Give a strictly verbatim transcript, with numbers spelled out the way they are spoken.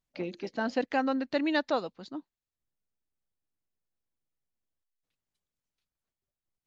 que, que están cerca donde termina todo, pues, ¿no?